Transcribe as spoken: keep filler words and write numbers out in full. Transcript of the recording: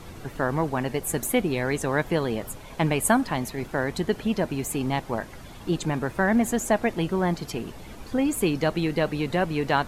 a firm or one of its subsidiaries or affiliates, and may sometimes refer to the P W C network. Each member firm is a separate legal entity. Please see w w w dot